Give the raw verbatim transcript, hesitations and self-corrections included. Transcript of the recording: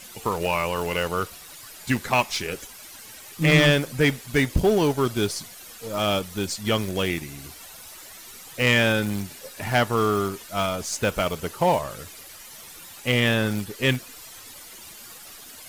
for a while or whatever, do cop shit, mm-hmm. and they they pull over this uh, this young lady and have her uh, step out of the car, and and